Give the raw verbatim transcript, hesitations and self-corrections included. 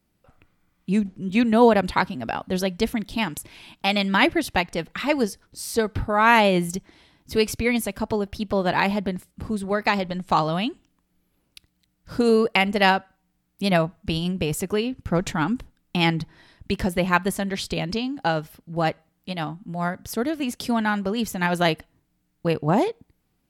You you know what I'm talking about. There's like different camps. And in my perspective, I was surprised to experience a couple of people that I had been, whose work I had been following, who ended up, you know, being basically pro-Trump. And because they have this understanding of what, you know, more sort of these QAnon beliefs. And I was like, wait, what?